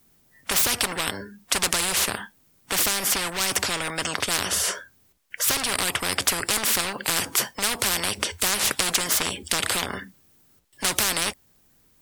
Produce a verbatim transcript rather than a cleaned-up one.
The second one to the Bayusha, the fancier white-collar middle class. Send your artwork to info at no panic dash agency dot com. No panic.